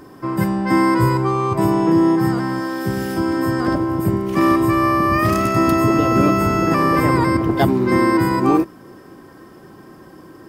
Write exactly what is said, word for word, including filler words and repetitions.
cầm